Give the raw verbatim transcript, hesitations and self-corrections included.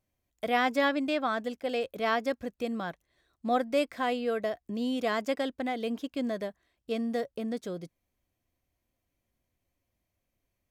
രാജാവിന്റെ വാതിൽക്കലെ രാജഭൃത്യന്മാർ മൊർദ്ദെഖായിയോട് നീ രാജകല്പന ലംഘിക്കുന്നത് എന്ത് എന്നു ചോദിച്ചു.